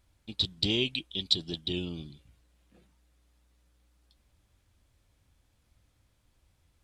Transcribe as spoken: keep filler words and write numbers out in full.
To dig into the dune.